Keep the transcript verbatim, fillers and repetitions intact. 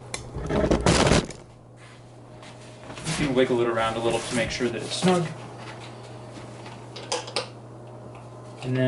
You can wiggle it around a little to make sure that it's snug. And then